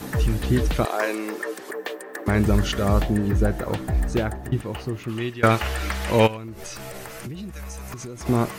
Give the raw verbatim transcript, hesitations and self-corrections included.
Aktivitätsverein gemeinsam starten. Ihr seid auch sehr aktiv auf Social Media und mich interessiert es erstmal,